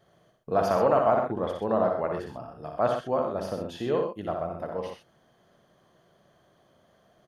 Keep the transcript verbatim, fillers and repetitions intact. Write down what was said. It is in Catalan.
La segona part correspon a la Quaresma, la Pasqua, l'Ascensió i la Pentecosta.